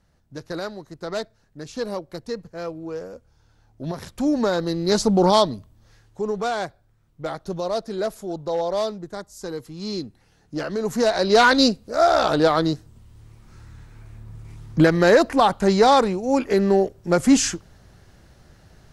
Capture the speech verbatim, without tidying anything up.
ده كلام وكتابات ناشرها وكاتبها و... ومختومه من ياسر برهامي. كونوا بقى باعتبارات اللف والدوران بتاعت السلفيين يعملوا فيها قال يعني اه قال يعني لما يطلع تيار يقول انه مفيش